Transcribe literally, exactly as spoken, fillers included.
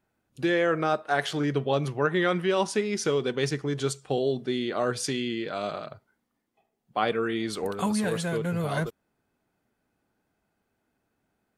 they're not actually the ones working on V L C, so they basically just pulled the R C uh, binaries or the oh, source yeah, code. No, no, no.